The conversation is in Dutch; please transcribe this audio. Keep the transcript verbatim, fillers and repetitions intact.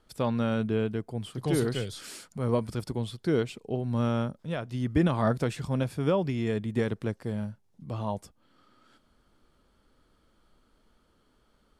dan uh, de, de constructeurs, de constructeurs. Uh, wat betreft de constructeurs, om uh, ja, die je binnenharkt als je gewoon even wel die, uh, die derde plek uh, behaalt.